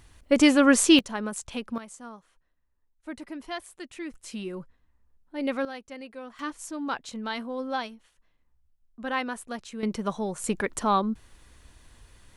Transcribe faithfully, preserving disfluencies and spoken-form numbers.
It is a receipt I must take myself. For to confess the truth to you, I never liked any girl half so much in my whole life. But I must let you into the whole secret, Tom.